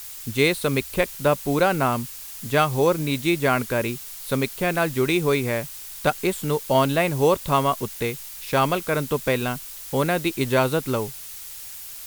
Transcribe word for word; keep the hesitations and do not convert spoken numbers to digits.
ਜੇ ਸਮੀਖਿਅਕ ਦਾ ਪੂਰਾ ਨਾਮ ਜਾਂ ਹੋਰ ਨਿੱਜੀ ਜਾਣਕਾਰੀ ਸਮੀਖਿਆ ਨਾਲ ਜੁੜੀ ਹੋਈ ਹੈ, ਤਾਂ ਇਸ ਨੂੰ ਔਨਲਾਈਨ ਹੋਰ ਥਾਵਾਂ ਉੱਤੇ ਸ਼ਾਮਲ ਕਰਨ ਤੋਂ ਪਹਿਲਾਂ ਉਹਨਾਂ ਦੀ ਇਜਾਜ਼ਤ ਲਓ।